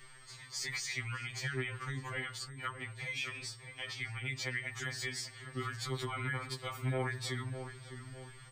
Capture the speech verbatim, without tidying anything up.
Six humanitarian programs helping patients and humanitarian addresses with a total amount of more than two.